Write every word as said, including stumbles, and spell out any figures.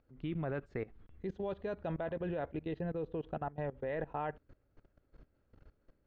की मदद से। इस वॉच के साथ कंपैटिबल जो एप्लीकेशन है दोस्तों उसका नाम है वेयर हार्ट।